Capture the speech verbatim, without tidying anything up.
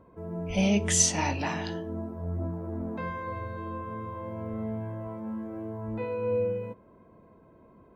Exhala.